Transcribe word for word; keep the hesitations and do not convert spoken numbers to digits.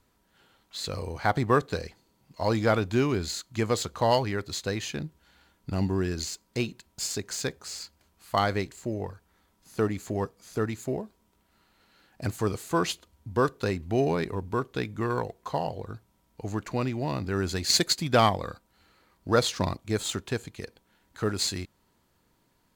So happy birthday. All you got to do is give us a call here at the station. Number is eight six six, five eight four, three four three four. And for the first birthday boy or birthday girl caller over twenty-one, there is a sixty dollars restaurant gift certificate courtesy